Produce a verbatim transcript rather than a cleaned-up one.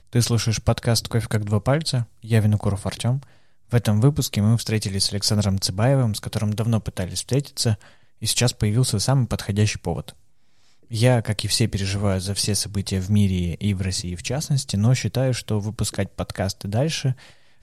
Ты слушаешь подкаст «Кофе как два пальца». Я Винокуров Артем. В этом выпуске мы встретились с Александром Цыбаевым, с которым давно пытались встретиться, и сейчас появился самый подходящий повод. Я, как и все, переживаю за все события в мире и в России в частности, но считаю, что выпускать подкасты дальше